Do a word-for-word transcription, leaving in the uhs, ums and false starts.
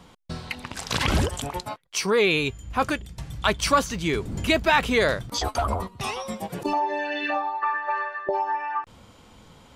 Tree, how could... I trusted you! Get back here!